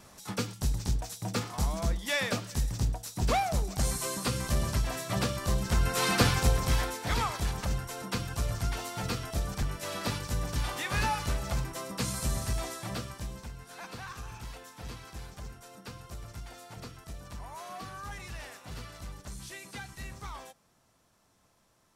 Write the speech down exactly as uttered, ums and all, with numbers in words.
Oh yeah. Woo! Come on. Give it up. Alrighty then. She got the ball.